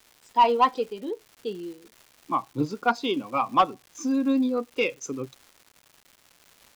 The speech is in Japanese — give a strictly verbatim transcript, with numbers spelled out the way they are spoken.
使い分けてるっていう。まあ難しいのが、まずツールによってその